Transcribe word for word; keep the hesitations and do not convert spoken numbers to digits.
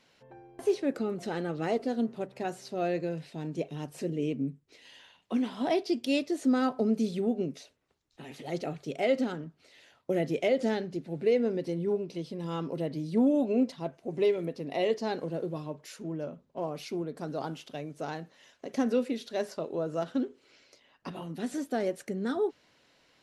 Herzlich willkommen zu einer weiteren Podcast-Folge von Die Art zu leben. Und heute geht es mal um die Jugend, vielleicht auch die Eltern oder die Eltern, die Probleme mit den Jugendlichen haben oder die Jugend hat Probleme mit den Eltern oder überhaupt Schule. Oh, Schule kann so anstrengend sein, das kann so viel Stress verursachen. Aber um was es da jetzt genau